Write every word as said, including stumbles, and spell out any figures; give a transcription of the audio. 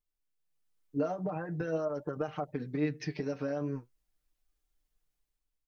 لا، بحب اتابعها في البيت كده، فاهم.